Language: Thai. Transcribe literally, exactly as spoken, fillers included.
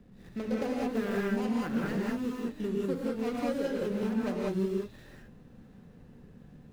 มันก็ต้องมีการมอบหมายหน้าที่หรือฝึกให้เขาเกิดเป็นนักบอล